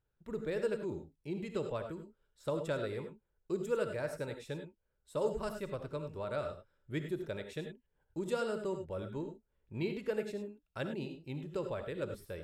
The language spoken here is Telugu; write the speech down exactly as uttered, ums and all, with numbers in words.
ఇప్పుడు పేదలకు ఇంటితో పాటు శౌచాలయం, ఉజ్వల గ్యాస్ కనెక్షన్, సౌభాస్య పథకం ద్వారా విద్యుత్ కనెక్షన్, ఉజాలాతో బల్బు, నీటి కనెక్షన్ అన్నీ ఇంటితో పాటే లభిస్తాయి.